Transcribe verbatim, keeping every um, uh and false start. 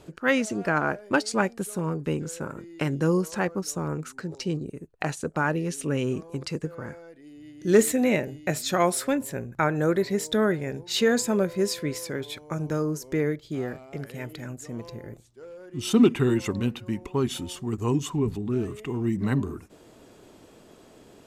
praising God, much like the song being sung. And those type of songs continue as the body is laid into the ground. Listen in as Charles Swenson, our noted historian, shares some of his research on those buried here in Camptown Cemetery. Cemeteries are meant to be places where those who have lived are remembered